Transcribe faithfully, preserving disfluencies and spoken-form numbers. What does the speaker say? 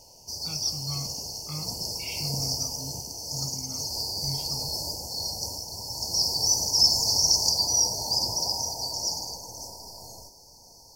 quatre-vingt-un chemin d'Arroux, Lorna, Luçon.